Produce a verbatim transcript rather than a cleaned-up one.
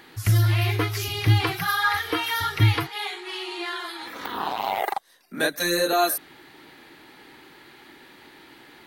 मैं तेरा